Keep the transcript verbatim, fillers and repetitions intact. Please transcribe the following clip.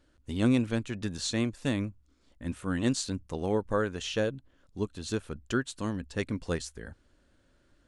The young inventor did the same thing, and for an instant the lower part of the shed looked as if a dirt storm had taken place there.